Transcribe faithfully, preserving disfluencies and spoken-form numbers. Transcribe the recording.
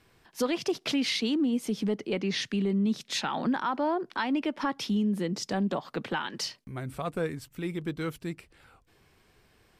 So richtig klischeemäßig wird er die Spiele nicht schauen, aber einige Partien sind dann doch geplant. Mein Vater ist pflegebedürftig.